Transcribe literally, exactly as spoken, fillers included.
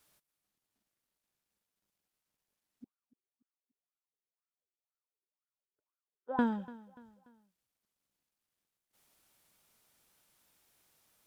อา